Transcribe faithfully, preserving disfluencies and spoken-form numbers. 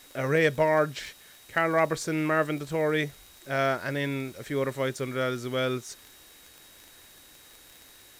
uh, Ray Barge, Carl Robertson, Marvin Dettori, uh, and then a few other fights under that as well. It's